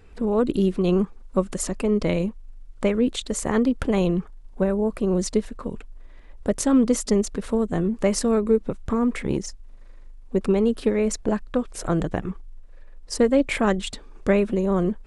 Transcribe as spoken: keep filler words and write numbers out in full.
Toward evening of the second day, they reached a sandy plain where walking was difficult, but some distance before them they saw a group of palm trees, with many curious black dots under them. So they trudged bravely on,